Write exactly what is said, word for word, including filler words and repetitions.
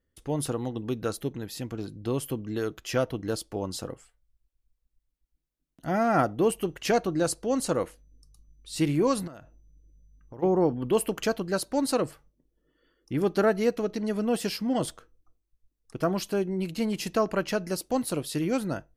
Спонсоры могут быть доступны всем. Доступ для, к чату для спонсоров. А, доступ к чату для спонсоров? Серьезно? Ро-ро, доступ к чату для спонсоров? И вот ради этого ты мне выносишь мозг? Потому что нигде не читал про чат для спонсоров? Серьезно?